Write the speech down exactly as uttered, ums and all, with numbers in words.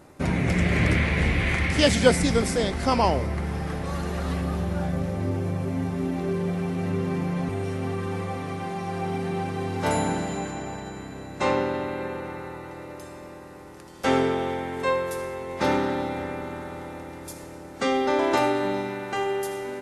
Can't you just see them saying, come on?